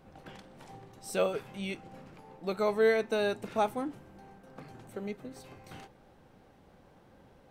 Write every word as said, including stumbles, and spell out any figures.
So you look over at the the platform for me, please.